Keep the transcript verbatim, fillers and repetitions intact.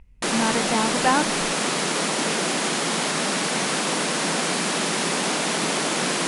Not a doubt about it.